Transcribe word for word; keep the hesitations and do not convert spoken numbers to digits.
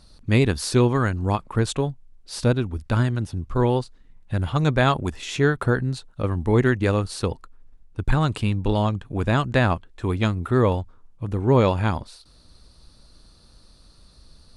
made of silver and rock crystal, studded with diamonds and pearls, and hung about with sheer curtains of embroidered yellow silk. The palanquin belonged without doubt to a young girl of the royal house.